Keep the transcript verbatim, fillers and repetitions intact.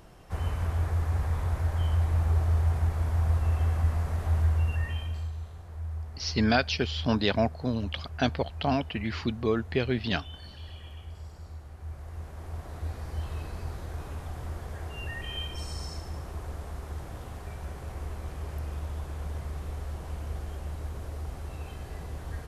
Ces matchs sont des rencontres importantes du football péruvien.